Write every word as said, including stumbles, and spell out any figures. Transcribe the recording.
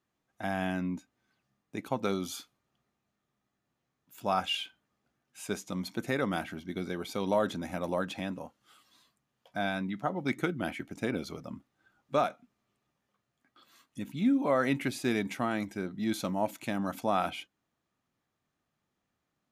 and they called those flash systems potato mashers because they were so large and they had a large handle. And you probably could mash your potatoes with them. But if you are interested in trying to use some off-camera flash,